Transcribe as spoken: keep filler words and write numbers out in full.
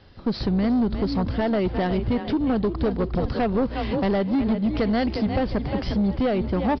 Cette semaine, notre centrale a été arrêtée tout le mois d'octobre pour travaux. Elle a digue du canal qui passe à proximité a été renforcée.